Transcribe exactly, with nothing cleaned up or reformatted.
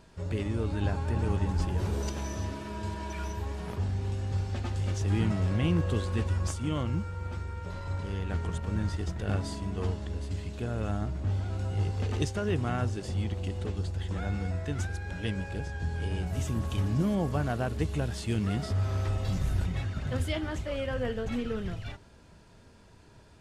Pedidos de la teleaudiencia. Eh, se viven momentos de tensión. Eh, la correspondencia está siendo clasificada. Eh, está de más decir que todo está generando intensas polémicas. Eh, dicen que no van a dar declaraciones. Los cien más pedidos del dos mil uno.